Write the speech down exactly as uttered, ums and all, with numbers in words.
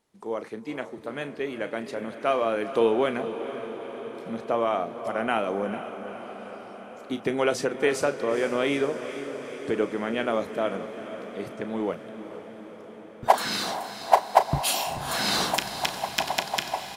Argentina justamente, y la cancha no estaba del todo buena, no estaba para nada buena, y tengo la certeza, todavía no ha ido, pero que mañana va a estar este, muy bueno.